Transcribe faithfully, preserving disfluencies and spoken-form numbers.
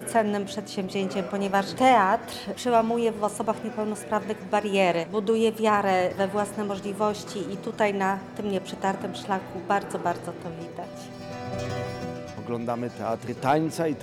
cennym przedsięwzięciem, ponieważ teatr przełamuje w osobach niepełnosprawnych bariery, buduje wiarę we własne możliwości i tutaj na tym nieprzetartym szlaku bardzo, bardzo to widać. Oglądamy teatry tańca i